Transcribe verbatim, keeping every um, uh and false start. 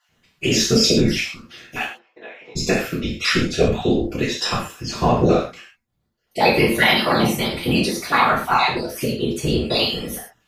It's the solution. You know, it's definitely true to uphold, but it's tough, it's hard work. David, for anyone listening, can you just clarify what C B T means?